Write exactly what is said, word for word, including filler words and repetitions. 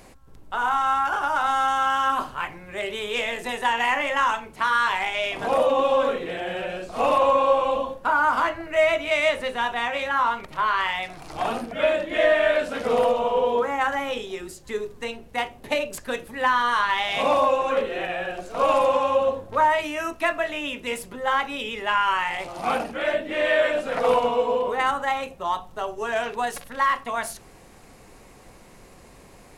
A hundred years is a very long time. Oh, yes, oh. A hundred years is a very long time. Hundred years ago. Well, they used to think that pigs could fly. Oh, yes, oh. Well, you can believe this bloody lie. A hundred years ago. Well, they thought the world was flat or square.